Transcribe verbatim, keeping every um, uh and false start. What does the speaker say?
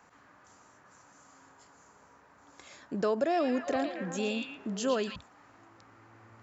доброе утро день джой